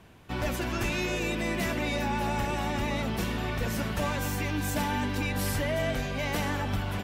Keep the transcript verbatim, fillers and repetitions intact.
There's a gleam in every eye. There's a voice inside keeps saying